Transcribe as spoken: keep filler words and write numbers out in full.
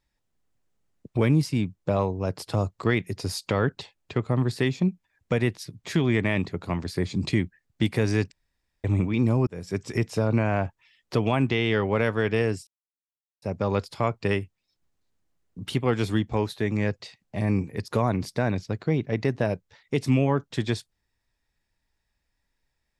When you see Bell, let's talk, great. It's a start to a conversation, but it's truly an end to a conversation too, because it, I mean, we know this. It's it's on a, it's a one day or whatever it is, that Bell Let's Talk day. People are just reposting it and it's gone. It's done. It's like, great, I did that. It's more to just